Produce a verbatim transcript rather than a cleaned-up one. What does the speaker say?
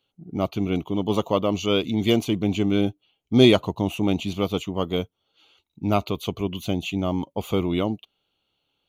na tym rynku, no bo zakładam, że im więcej będziemy my jako konsumenci zwracać uwagę na to, co producenci nam oferują,